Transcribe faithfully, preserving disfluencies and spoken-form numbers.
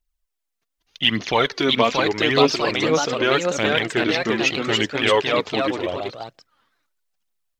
Ihm folgte Ihm Bartholomäus von Münsterberg, ein Enkel des böhmischen Königs Georg von Podiebrad.